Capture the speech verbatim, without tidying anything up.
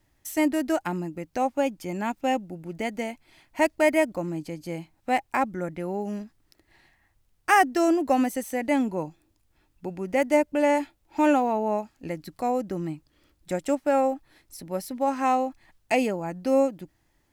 Sẽdodo amegbetɔ ƒe dzenaƒe bubudede hekpe ɖe gɔmedzedze ƒe ablɔɖewo ŋu. Ado nugɔmesese ɖe ŋgɔ. Bubudede kple xɔlɔ̃wɔwɔ le dukɔwo dome. Dzɔtsoƒewo, subɔsubɔhawo eye wòado du